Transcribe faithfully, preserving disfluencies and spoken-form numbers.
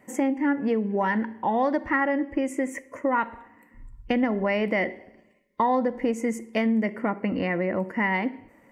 At the same time, you want all the pattern pieces cropped in a way that all the pieces in the cropping area, okay?